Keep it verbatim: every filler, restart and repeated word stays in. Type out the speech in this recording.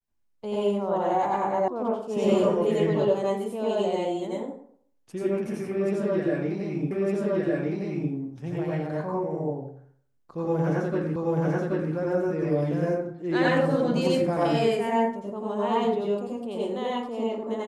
Eh, ahora, porque Sí, como le que colocan disque bailarina. sí, porque es que uno dice bailarina y se imagina como, como esas películas donde bailan Ah, eh, confundir, musicales. exacto, como, ay, yo que que nada que ver con